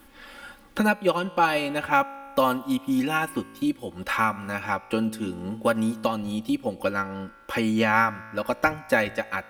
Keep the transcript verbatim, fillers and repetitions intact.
ถ้านับย้อนไปนะครับตอน อี พี ล่าสุดที่ผมทำนะครับจนถึงวันนี้ตอนนี้ที่ผมกำลังพยายามแล้วก็ตั้งใจจะอัด